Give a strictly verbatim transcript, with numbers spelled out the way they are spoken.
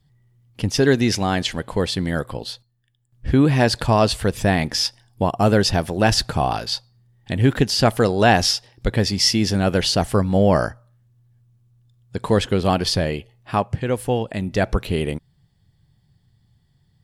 Consider these lines from A Course in Miracles. Who has cause for thanks while others have less cause? And who could suffer less because he sees another suffer more? The Course goes on to say, how pitiful and deprecating